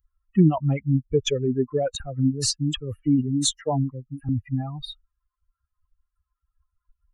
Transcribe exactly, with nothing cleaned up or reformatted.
Do not make me bitterly regret having listened to a feeling stronger than anything else.